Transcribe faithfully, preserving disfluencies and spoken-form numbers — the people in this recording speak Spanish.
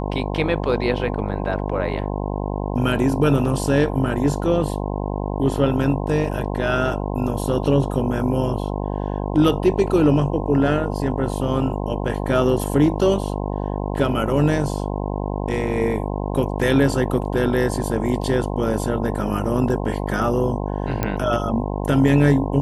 ¿Qué, qué me podrías recomendar por allá? Maris, bueno, no sé, mariscos. Usualmente acá nosotros comemos lo típico y lo más popular siempre son o pescados fritos, camarones, eh, cócteles, hay cócteles y ceviches, puede ser de camarón, de pescado. Uh-huh. Um, también hay